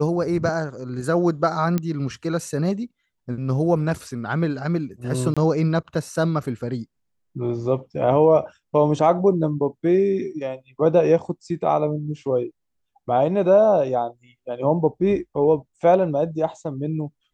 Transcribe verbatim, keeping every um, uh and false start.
هو ايه بقى اللي زود بقى عندي المشكله السنه دي؟ ان هو منفسن، عامل عامل تحس ان مم. هو ايه النبته السامه في الفريق. بالظبط، يعني هو هو مش عاجبه ان مبابي يعني بدأ ياخد صيت اعلى منه شويه، مع ان ده يعني يعني هو مبابي هو فعلا مأدي احسن منه،